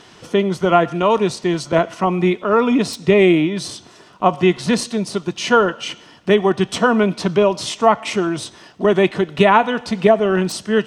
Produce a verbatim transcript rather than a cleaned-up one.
things that I've noticed is that from the earliest days of the existence of the church, they were determined to build structures where they could gather together in spiritual